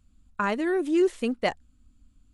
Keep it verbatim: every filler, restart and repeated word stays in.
Either of you think that